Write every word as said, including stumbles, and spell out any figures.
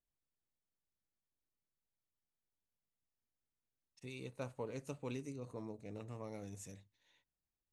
Sí, estas, pol- estos políticos como que no nos van a vencer.